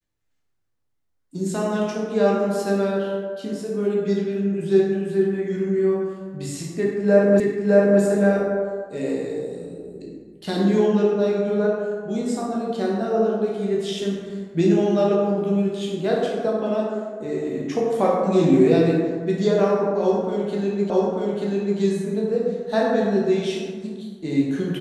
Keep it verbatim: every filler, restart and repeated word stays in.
İnsanlar çok yardımsever. Kimse böyle birbirinin üzerine üzerine yürümüyor. Bisikletliler, bisikletliler mesela eee, kendi yollarına gidiyorlar. Bu insanların kendi aralarındaki iletişim, benim onlarla kurduğum iletişim gerçekten bana eee, çok farklı geliyor. Yani bir diğer Avrupa, Avrupa ülkelerini Avrupa ülkelerini gezdiğimde de her birinde değişiklik, eee, kültür